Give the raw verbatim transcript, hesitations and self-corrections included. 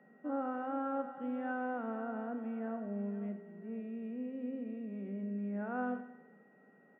قيام يوم الدين. يا